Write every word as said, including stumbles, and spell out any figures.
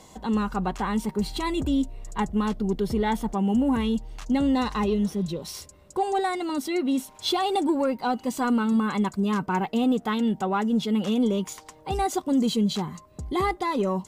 ang mga kabataan sa Christianity at matuto sila sa pamumuhay ng naayon sa Diyos. Kung wala namang service, siya ay nag-workout kasama ang mga anak niya para anytime na tawagin siya ng N L E X ay nasa kondisyon siya. Lahat tayo